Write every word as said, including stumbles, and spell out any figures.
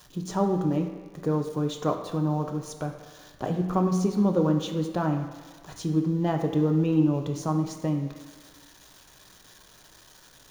He told me," the girl's voice dropped to an awed whisper, "that he promised his mother when she was dying that he would never do a mean or dishonest thing."